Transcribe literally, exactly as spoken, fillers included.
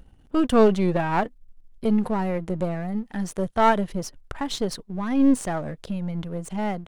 "Who told you that?" inquired the Baron, as the thought of his precious wine cellar came into his head.